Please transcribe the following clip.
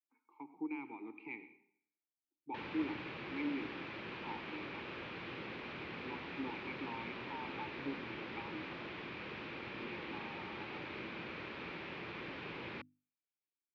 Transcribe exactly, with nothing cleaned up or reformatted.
คู่หน้าเบาะรถแข่งเบาะคู่หลังไม่มีออกเลยครับล็อกโหลดเรียบร้อยพอดับบุกกันเรียบร้อย